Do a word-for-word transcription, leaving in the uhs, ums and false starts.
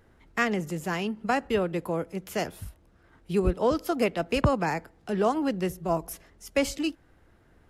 and is designed by Pure Decor itself. You will also get a paper bag along with this box, specially